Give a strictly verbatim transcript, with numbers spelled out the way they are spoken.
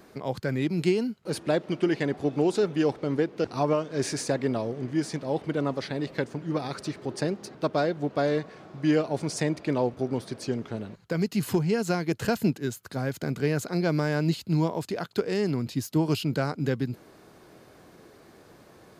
auch daneben gehen? Es bleibt natürlich eine Prognose, wie auch beim Wetter, aber es ist sehr genau. Und wir sind auch mit einer Wahrscheinlichkeit von über achtzig Prozent dabei, wobei wir auf den Cent genau prognostizieren können. Damit die Vorhersage treffend ist, greift Andreas Angermeier nicht nur auf die aktuellen und historischen Daten der Bin